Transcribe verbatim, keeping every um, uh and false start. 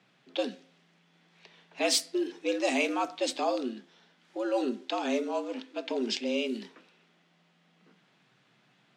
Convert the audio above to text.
Hesten ville heim att til stallen og lungta heimover med tomsleden.